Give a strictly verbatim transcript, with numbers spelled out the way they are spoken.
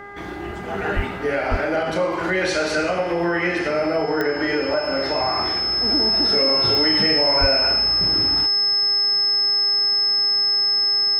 Yeah, and I told Chris, I said, I don't know where he is, but I know where he'll be at eleven o'clock. So, so we came on that.